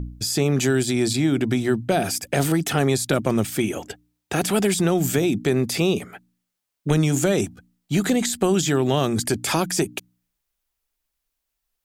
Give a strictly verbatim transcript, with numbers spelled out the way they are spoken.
The same jersey as you to be your best every time you step on the field. That's why there's no vape in team. When you vape, you can expose your lungs to toxic